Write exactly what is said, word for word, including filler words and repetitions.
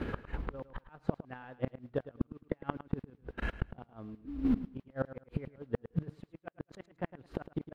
we'll pass on that and uh, move down to um, the area here. This, you've got the same kind of stuff. You've